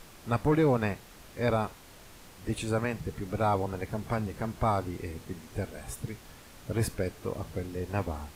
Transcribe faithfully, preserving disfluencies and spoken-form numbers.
Napoleone era decisamente più bravo nelle campagne campali e terrestri rispetto a quelle navali.